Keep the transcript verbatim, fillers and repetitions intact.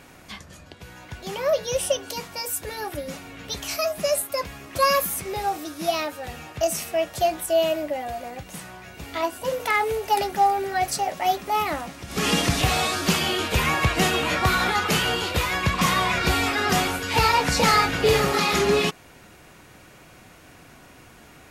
You know, you should get this movie because it's the best movie ever. It's for kids and grown-ups. I think I'm gonna go and watch it right now.